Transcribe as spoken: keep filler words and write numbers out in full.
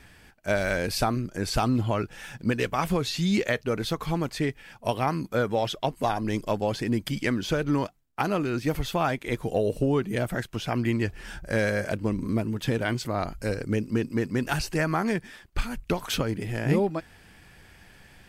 øh, sammen, øh, sammenhold. Men det er bare for at sige, at når det så kommer til at ramme øh, vores opvarmning og vores energi, jamen, så er det noget anderledes. Jeg forsvarer ikke Eko overhovedet. Jeg er faktisk på samme linje, øh, at man, man må tage et ansvar. Øh, men, men, men, men altså, der er mange paradokser i det her, ikke? Jo, man